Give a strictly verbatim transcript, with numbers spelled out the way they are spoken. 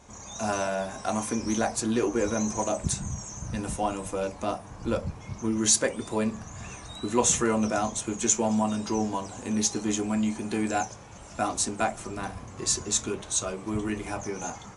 uh, and I think we lacked a little bit of end product in the final third. But look, we respect the point. We've lost three on the bounce. We've just won one and drawn one in this division. When you can do that, bouncing back from that, it's, it's good. So we're really happy with that.